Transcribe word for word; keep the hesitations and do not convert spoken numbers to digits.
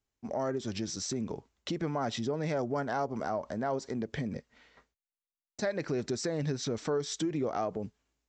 artist or just a single. Keep in mind, she's only had one album out, and that was independent. Technically, if they're saying this is her first studio album,